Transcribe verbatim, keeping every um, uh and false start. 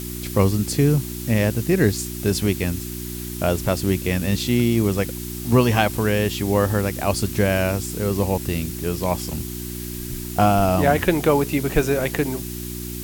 Frozen two at the theaters this weekend, uh, this past weekend, and she was like really hyped for it. She wore her like Elsa dress. It was a whole thing. It was awesome. Um, yeah, I couldn't go with you because I couldn't